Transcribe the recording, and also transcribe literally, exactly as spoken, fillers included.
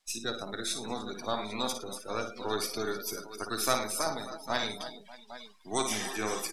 себя там решил, может быть, вам немножко рассказать про историю церкви. Такой самый-самый маленький, вводный сделать